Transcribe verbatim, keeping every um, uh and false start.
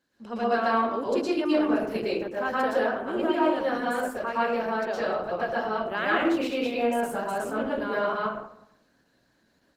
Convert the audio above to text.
भवताम् औचित्यं वर्धिते तथा च अनुयायिनः सहायः च भवतः ब्राण्ड् विशेषेण सह संलग्नाः